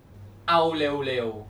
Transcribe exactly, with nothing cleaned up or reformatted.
เอาเร็วๆ